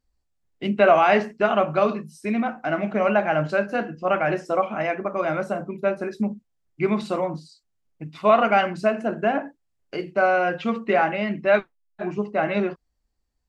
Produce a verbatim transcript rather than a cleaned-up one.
انت لو عايز تعرف جوده السينما، انا ممكن اقول لك على مسلسل تتفرج عليه الصراحه هيعجبك قوي. يعني مثلا في مسلسل اسمه جيم اوف ثرونز، اتفرج على المسلسل ده. انت شفت يعني ايه انتاج، وشفت يعني ايه